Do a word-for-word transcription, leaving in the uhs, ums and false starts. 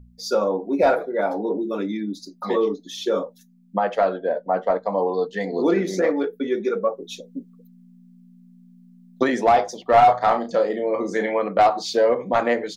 So we got to figure out what we're going to use to close Mitch. the show. Might try to do that. Might try to come up with a little jingle. What do you say with, for your Get a Bucket show? Please like, subscribe, comment, tell anyone who's anyone about the show. My name is